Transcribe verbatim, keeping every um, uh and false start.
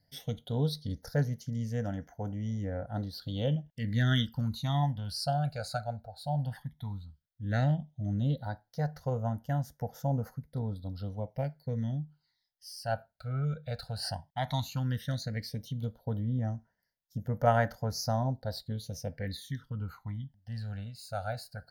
fructose, qui est très utilisé dans les produits euh, industriels, eh bien, il contient de cinq à cinquante pour cent de fructose. Là, on est à quatre-vingt-quinze pour cent de fructose, donc je ne vois pas comment ça peut être sain. Attention, méfiance avec ce type de produit, hein, qui peut paraître sain parce que ça s'appelle sucre de fruits. Désolé, ça reste